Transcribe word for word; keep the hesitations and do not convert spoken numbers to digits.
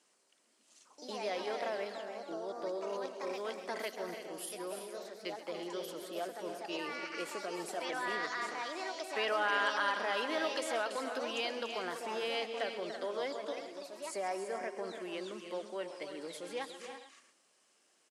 Y de ahí otra vez hubo todo, toda esta reconstrucción del tejido social, porque eso también se ha perdido. Pero a, a raíz de lo que se va construyendo con la fiesta, con todo esto, se ha ido reconstruyendo un poco el tejido social.